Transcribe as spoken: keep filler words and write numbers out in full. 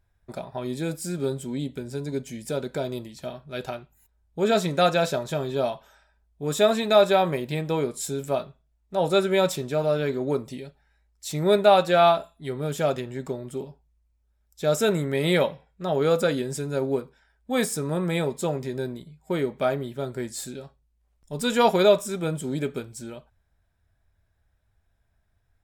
港，也就是资本主义本身这个举债的概念底下来谈。我想请大家想象一下，我相信大家每天都有吃饭，那我在这边要请教大家一个问题啊，请问大家有没有下田去工作？假设你没有，那我要再延伸再问，为什么没有种田的你会有白米饭可以吃啊？哦，这就要回到资本主义的本质了。